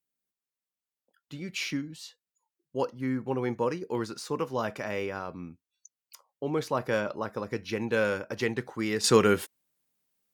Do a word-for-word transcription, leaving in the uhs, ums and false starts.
do you choose what you want to embody, or is it sort of like a um, almost like a like a like a gender a gender queer sort of